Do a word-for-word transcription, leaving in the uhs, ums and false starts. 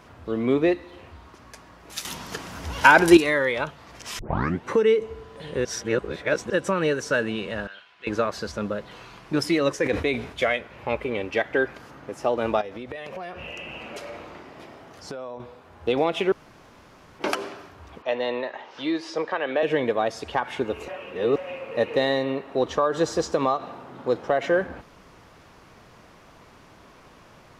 remove it out of the area, put it, it's, the other, it's on the other side of the uh, exhaust system, but you'll see it looks like a big giant honking injector. It's held in by a V-band clamp. So they want you to, and then use some kind of measuring device to capture the flow. And then we'll charge the system up with pressure.